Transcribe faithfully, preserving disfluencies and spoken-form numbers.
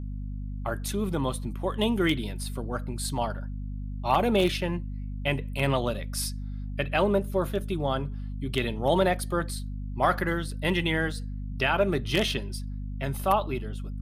are two of the most important ingredients for working smarter: automation and analytics. At Element four fifty-one, you get enrollment experts, marketers, engineers, data magicians, and thought leaders with